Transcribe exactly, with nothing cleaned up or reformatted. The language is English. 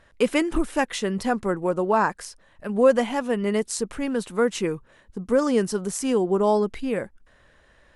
If imperfection tempered were the wax, and were the heaven in its supremest virtue, the brilliance of the seal would all appear.